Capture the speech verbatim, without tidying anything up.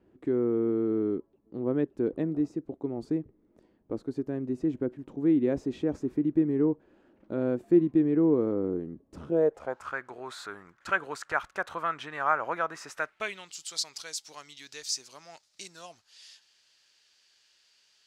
que on va mettre M D C pour commencer, parce que c'est un M D C, j'ai pas pu le trouver, il est assez cher, c'est Felipe Melo. Euh, Felipe Melo, euh, une très très très grosse une très grosse carte, quatre-vingts de général, regardez ses stats, pas une en dessous de soixante-treize pour un milieu def, c'est vraiment énorme.